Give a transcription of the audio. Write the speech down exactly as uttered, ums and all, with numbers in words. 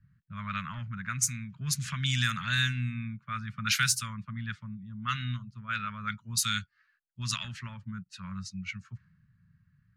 Da waren wir dann auch mit der ganzen großen Familie und allen quasi von der Schwester und Familie von ihrem Mann und so weiter. Da war dann große, große Auflauf mit, ja, das sind bestimmt